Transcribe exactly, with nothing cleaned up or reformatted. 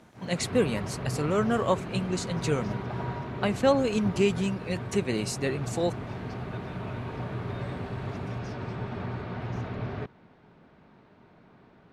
Experience as a learner of English and German. I value engaging activities that involve